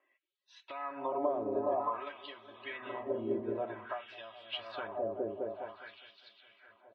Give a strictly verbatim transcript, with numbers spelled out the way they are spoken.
Stan normalny, tylko lekkie wgłupienie i dezorientacja w przestrzeni.